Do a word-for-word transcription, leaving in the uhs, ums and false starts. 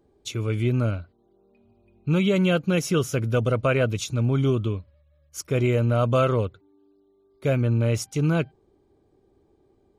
чего вина. Но я не относился к добропорядочному люду, скорее наоборот. Каменная стена,